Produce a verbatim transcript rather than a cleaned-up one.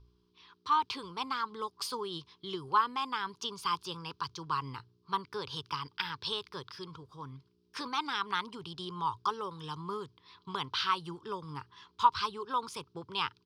พอถึงแม่น้ำลกซุยหรือว่าแม่น้ำจินซาเจียงในปัจจุบันน่ะมันเกิดเหตุการณ์อาเพศเกิดขึ้นทุกคนคือแม่น้ำนั้นอยู่ดีๆหมอกก็ลงแล้วมืดเหมือนพายุลงอ่ะพอพายุลงเสร็จปุ๊บเนี่ย